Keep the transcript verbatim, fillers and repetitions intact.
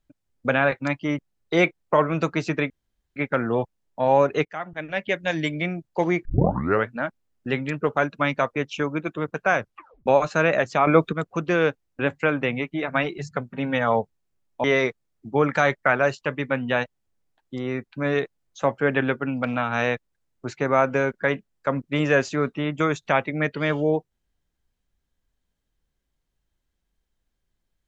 बनाए रखना कि एक प्रॉब्लम तो किसी तरीके कर लो। और एक काम करना कि अपना लिंक्डइन को भी रखना। लिंक्डइन प्रोफाइल तुम्हारी काफी अच्छी होगी तो तुम्हें पता है बहुत सारे एचआर लोग तुम्हें खुद रेफरल देंगे कि हमारी इस कंपनी में आओ। और ये गोल का एक पहला स्टेप भी बन जाए कि तुम्हें सॉफ्टवेयर डेवलपमेंट बनना है। उसके बाद कई कंपनीज ऐसी होती है जो स्टार्टिंग में तुम्हें वो